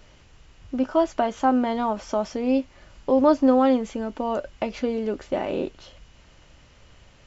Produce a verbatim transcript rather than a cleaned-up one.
because by some manner of sorcery almost no one in Singapore actually looks their age